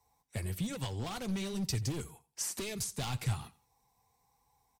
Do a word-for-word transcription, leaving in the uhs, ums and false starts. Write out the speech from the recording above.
And if you have a lot of mailing to do, Stamps dot com